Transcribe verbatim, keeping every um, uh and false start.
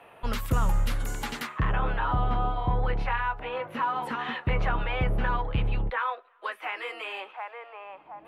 on the floor. I don't know what y'all been told. Bitch, your mans know if you don't, what's happening?